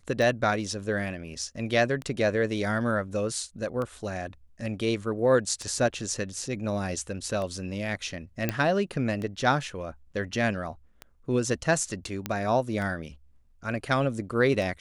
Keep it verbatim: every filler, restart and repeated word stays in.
the dead bodies of their enemies, and gathered together the armor of those that were fled, and gave rewards to such as had signalized themselves in the action, and highly commended Joshua, their general, who was attested to by all the army, on account of the great action